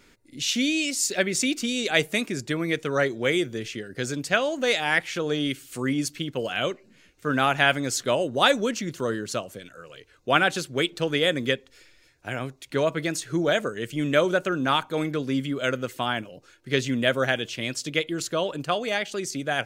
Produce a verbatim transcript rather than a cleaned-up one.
She's, I mean, C T, I think, is doing it the right way this year, because until they actually freeze people out for not having a skull, why would you throw yourself in early? Why not just wait till the end and get, I don't know, go up against whoever? If you know that they're not going to leave you out of the final because you never had a chance to get your skull, until we actually see that